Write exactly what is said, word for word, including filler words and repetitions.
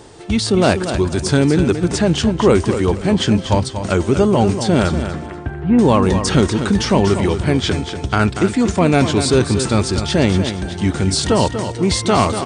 you select will determine the potential growth of your pension pot over the long term. You are in total control of your pension, and if your financial circumstances change, you can stop, restart,